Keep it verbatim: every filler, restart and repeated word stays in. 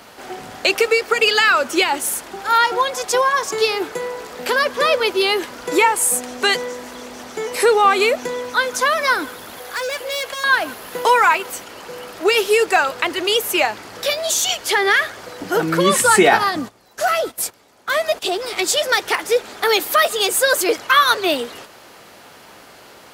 It can be pretty loud, yes. I wanted to ask you, can I play with you? Yes, but who are you? I'm Tona. I live nearby. All right. We're Hugo and Amicia. Can you shoot, Tona? Of Amicia. Course I can. Great. I'm the king and she's my captain and we're fighting in Sorcerer's army.